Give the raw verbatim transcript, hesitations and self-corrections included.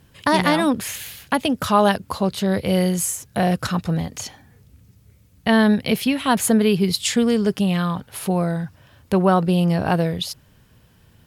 I, you know? I don't. F- I think call-out culture is a compliment. Um, if you have somebody who's truly looking out for the well-being of others,